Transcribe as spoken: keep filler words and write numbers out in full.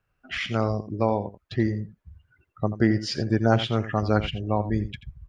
International Law Team competes in the National Transactional Law Meet.